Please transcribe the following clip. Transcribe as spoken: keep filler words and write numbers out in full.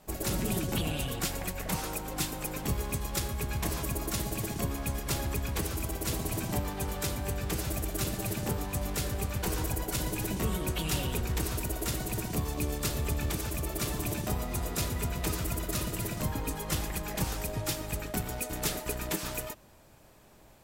Billy Gay. Billy Gay.